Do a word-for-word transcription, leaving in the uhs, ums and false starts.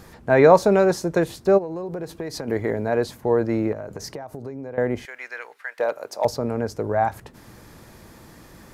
Now you also notice that there's still a little bit of space under here, and that is for the, uh, the scaffolding that I already showed you that it will print out. It's also known as the raft.